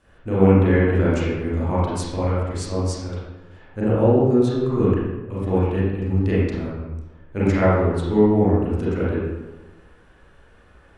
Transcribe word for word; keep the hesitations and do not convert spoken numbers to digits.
No one dared to venture near the haunted spot after sunset, and all those who could avoided it in the daytime, and travelers were warned of the dreaded